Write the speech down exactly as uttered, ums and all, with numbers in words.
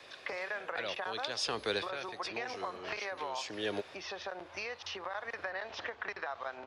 Alors, pour éclaircir un peu l'affaire, effectivement, je, je, je suis mis à mon... I se sentia xivarri de nens que cridaven.